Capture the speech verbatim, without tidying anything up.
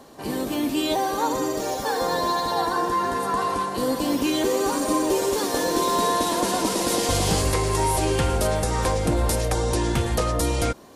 You can hear, you can hear.